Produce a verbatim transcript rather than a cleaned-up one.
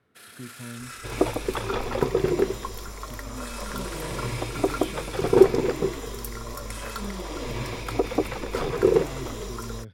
Two times.